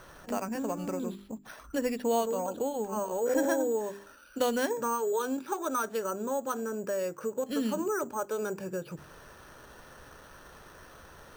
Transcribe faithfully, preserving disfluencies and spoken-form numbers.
나랑 해서 만들어줬어. 근데 되게 좋아하더라고. 아, 오. 너는? 나 원석은 아직 안 넣어봤는데 그것도 음. 선물로 받으면 되게 좋